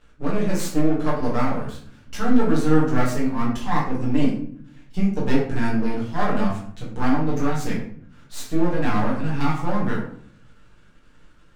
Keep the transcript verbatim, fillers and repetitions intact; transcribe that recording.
When it has steamed a couple of hours, turn the reserve dressing on top of the meat. Heat the bake pan lid hot enough to brown the dressing. Stew it an hour and a half longer.